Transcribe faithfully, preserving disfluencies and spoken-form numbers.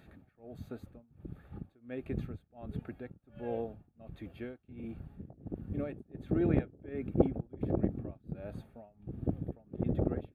control system to make its response predictable, not too jerky. You know, it, it's really a big evolutionary process from, from the integration